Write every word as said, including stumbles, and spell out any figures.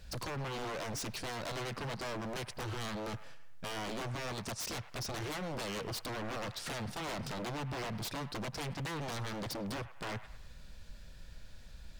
så kommer det ju en sekvens, eller det kommer ett ögonblick när han eh, gör valet att släppa sina händer och står rakt framför egentligen. Det var bara beslutet. Vad tänkte du när han liksom droppar